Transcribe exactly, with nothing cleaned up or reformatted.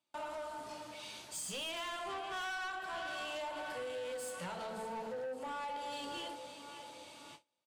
Сел на коленки, стала Богу молить.